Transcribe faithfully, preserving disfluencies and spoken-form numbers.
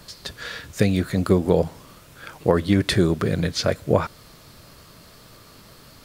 thing you can Google or YouTube, and it's like, wow.